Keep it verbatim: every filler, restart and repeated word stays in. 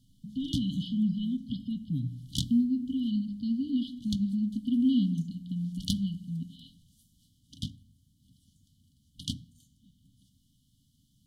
Далее еще разговор про статью. Ну, вы правильно сказали, что злоупотребление какими-то кредитами.